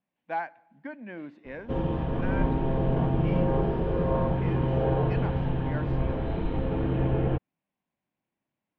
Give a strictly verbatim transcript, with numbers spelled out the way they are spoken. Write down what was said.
That good news is that He is in us. We are sealed.